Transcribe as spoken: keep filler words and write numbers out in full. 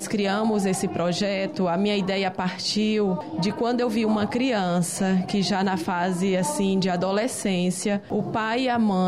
Criamos esse projeto, a minha ideia partiu de quando eu vi uma criança que já na fase assim de adolescência, o pai e a mãe